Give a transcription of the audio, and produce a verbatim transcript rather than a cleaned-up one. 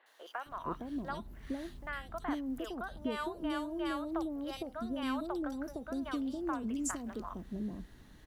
ไอ้ป้าหมอแล้วนางก็แบบเดี๋ยวก็แงวแงวแงวตกเย็นก็แงวตกกลางคืนก็แงวนี่ตอนเด็กตัดนะหมอ